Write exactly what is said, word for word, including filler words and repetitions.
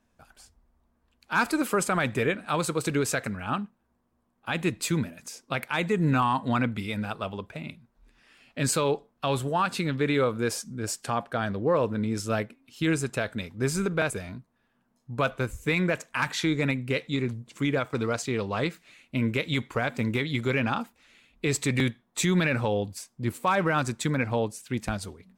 times. After the first time I did it, I was supposed to do a second round. I did two minutes. Like, I did not want to be in that level of pain. And so I was watching a video of this, this top guy in the world, and he's like, here's the technique. This is the best thing. But the thing that's actually going to get you to freed up for the rest of your life and get you prepped and get you good enough is to do two minute holds, do five rounds of two minute holds three times a week.